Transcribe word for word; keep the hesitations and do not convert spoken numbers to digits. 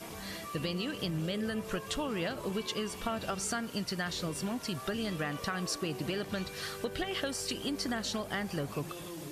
The venue in mainland Pretoria, which is part of Sun International's multi-billion rand Times Square development, will play host to international and local